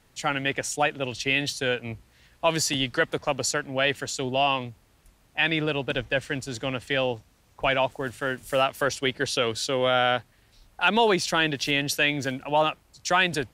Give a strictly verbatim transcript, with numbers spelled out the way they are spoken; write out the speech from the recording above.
trying to make a slight little change to it. And obviously you grip the club a certain way for so long, any little bit of difference is going to feel quite awkward for, for that first week or so. So uh, I'm always trying to change things, and while not trying to